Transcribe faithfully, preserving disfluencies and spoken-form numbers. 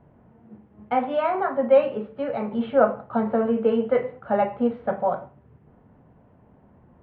At the end of the day, it's still an issue of consolidated collective support.